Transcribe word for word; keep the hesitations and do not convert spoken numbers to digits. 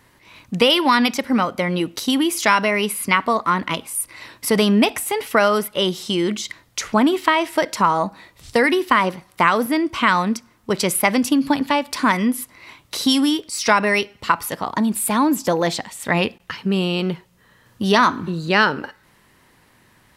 They wanted to promote their new Kiwi Strawberry Snapple on Ice, so they mixed and froze a huge twenty-five foot tall, thirty-five thousand pound, which is seventeen point five tons, kiwi strawberry popsicle. I mean, sounds delicious, right? I mean, yum. Yum.